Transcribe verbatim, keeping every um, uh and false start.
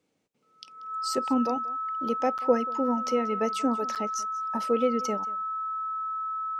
Cependant, les Papouas épouvantés avaient battu en retraite, affolés de terreur.